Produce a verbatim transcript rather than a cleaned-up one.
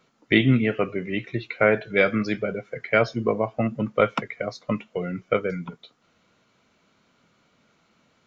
Wegen ihrer Beweglichkeit werden sie bei der Verkehrsüberwachung und bei Verkehrskontrollen verwendet.